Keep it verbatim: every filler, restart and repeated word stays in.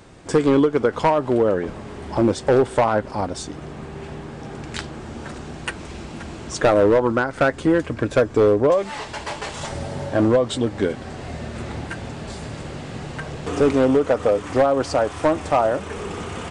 Taking a look at the cargo area on this oh five Odyssey. It's got a rubber mat vac here to protect the rug, and rugs look good. Taking a look at the driver's side front tire.